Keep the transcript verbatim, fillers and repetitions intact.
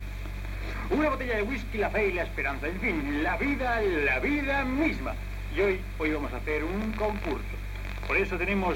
Una botella de whisky, la fe y la esperanza. En fin, la vida, la vida misma. Y hoy, hoy vamos a hacer un concurso. Por eso tenemos